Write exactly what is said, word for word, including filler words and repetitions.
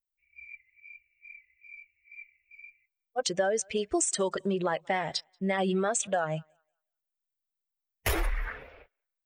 What do those peoples talk at me like that? Now you must die.